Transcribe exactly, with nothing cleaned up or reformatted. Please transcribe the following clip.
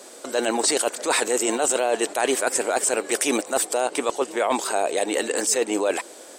أن الموسيقى توحد هذه النظرة للتعريف أكثر فأكثر بقيمة نفطة كما قلت بعمقها يعني الإنساني والحقيقي.